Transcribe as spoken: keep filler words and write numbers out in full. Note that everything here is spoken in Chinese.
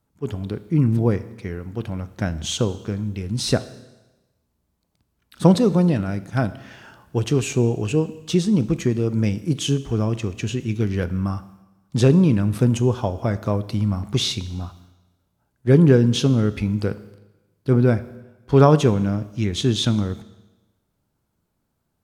不同的韵味，给人不同的感受跟联想。从这个观点来看，我就说我说其实你不觉得每一支葡萄酒就是一个人吗？人你能分出好坏高低吗？不行吗？人人生而平等，对不对？葡萄酒呢也是生而